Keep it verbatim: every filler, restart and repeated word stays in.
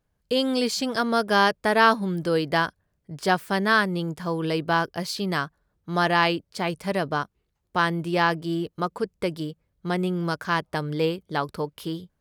ꯏꯪ ꯂꯤꯁꯤꯡ ꯑꯃꯒ ꯇꯔꯥꯍꯨꯝꯗꯣꯢꯗ ꯖꯥꯐꯅꯥ ꯅꯤꯡꯊꯧ ꯂꯩꯕꯥꯛ ꯑꯁꯤꯅ ꯃꯔꯥꯏ ꯆꯥꯏꯊꯔꯕ ꯄꯥꯟꯗ꯭ꯌꯒꯤ ꯃꯈꯨꯠꯇꯒꯤ ꯃꯅꯤꯡ ꯃꯈꯥ ꯇꯝꯂꯦ ꯂꯥꯎꯊꯣꯛꯈꯤ꯫